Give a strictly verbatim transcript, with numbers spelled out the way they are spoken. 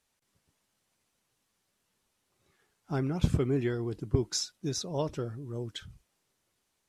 I'm not familiar with the books this author wrote.